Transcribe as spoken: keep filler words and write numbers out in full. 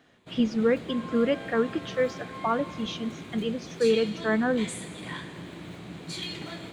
His work included caricatures of politicians and illustrated journalism.